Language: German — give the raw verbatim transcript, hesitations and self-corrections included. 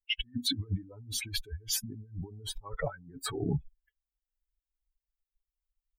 stets über die Landesliste Hessen in den Bundestag eingezogen.